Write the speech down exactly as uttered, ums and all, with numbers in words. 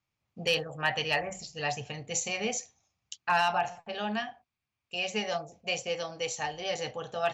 de los materiales desde las diferentes sedes a Barcelona, que es de donde, desde donde saldría, desde Puerto Barcelona,